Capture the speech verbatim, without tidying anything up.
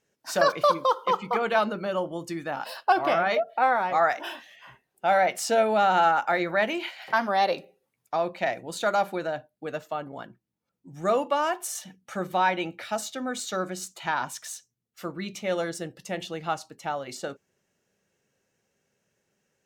So if you if you go down the middle, we'll do that. Okay. All right. All right. All right. All right. So uh, are you ready? I'm ready. Okay. We'll start off with a with a fun one. Robots providing customer service tasks for retailers and potentially hospitality. So